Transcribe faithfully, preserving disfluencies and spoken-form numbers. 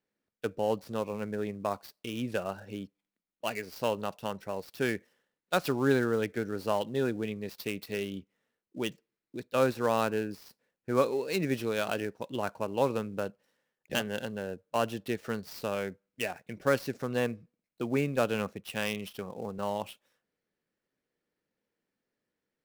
the B O D's not on a million bucks either. He, like, is a solid enough time trials too. That's a really, really good result, nearly winning this T T with with those riders who are, well, individually I do quite, like quite a lot of them, but yeah. and the and the budget difference. So yeah, impressive from them. The wind, I don't know if it changed or, or not.